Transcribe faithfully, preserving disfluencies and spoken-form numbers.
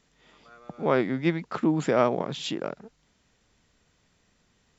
!wah! you give me clue sia !wah! shit ah